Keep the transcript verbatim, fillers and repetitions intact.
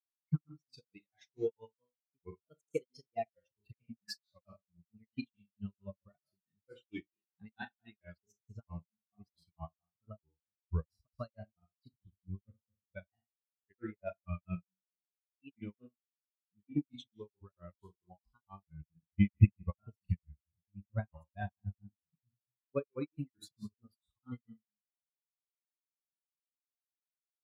to the actual, let's get into the actual techniques of when you're teaching no low breaths, especially, I mean, I think that's on obviously on level breaths like that, teaching no breath, very, uh, you know, you teach low breath for a long time, and you think about how to breath like that. What, what do you think are some of the most common